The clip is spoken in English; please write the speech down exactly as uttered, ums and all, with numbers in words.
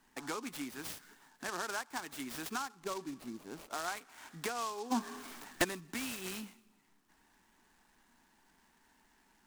Like Goby Jesus. Never heard of that kind of Jesus. Not Goby Jesus, all right? Go, and then be